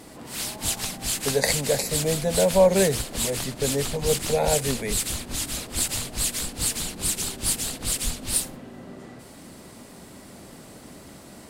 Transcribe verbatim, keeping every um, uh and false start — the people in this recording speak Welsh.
Byddech chi'n gallu mynd yn afory, a mae'n dibynnu pa mor braf yw hi.